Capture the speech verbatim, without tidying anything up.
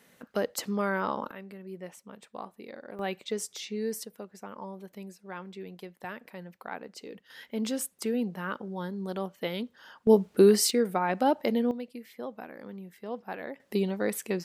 but tomorrow I'm going to be this much wealthier. Like, just choose to focus on all the things around you and give that kind of gratitude. And just doing that one little thing will boost your vibe up, and it'll make you feel better. When you feel better, the universe gives